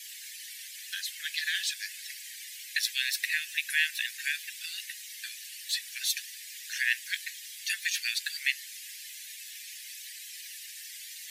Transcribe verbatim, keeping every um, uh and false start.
That's what I get out of it. As well as Calvary Grounds and Grosvenor Park, our walls in Bristol, Cranbrook, Tunbridge Wells Common,